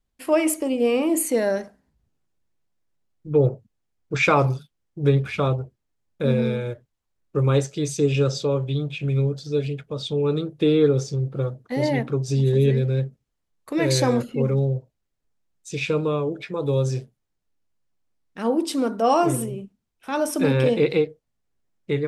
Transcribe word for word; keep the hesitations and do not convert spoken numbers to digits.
Foi a experiência? Bom, puxado, bem puxado. Uhum. Por mais que seja só vinte minutos, a gente passou um ano inteiro assim para conseguir É, pra produzir ele, fazer. né? Como é que chama o É, filme? foram, se chama Última Dose. A Última Ele Dose? Fala sobre o quê? é, é, é- ele